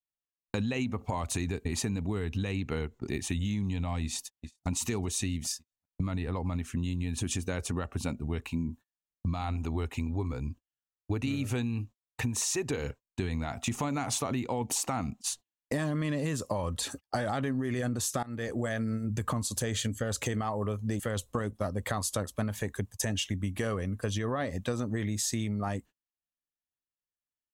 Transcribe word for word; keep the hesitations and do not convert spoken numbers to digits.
a Labour Party that it's in the word Labour, it's a unionised and still receives money, a lot of money from unions, which is there to represent the working man, the working woman, would mm. even consider doing that. Do you find that a slightly odd stance? Yeah, I mean, it is odd. I, I didn't really understand it when the consultation first came out, or the first broke that the council tax benefit could potentially be going, because you're right, it doesn't really seem like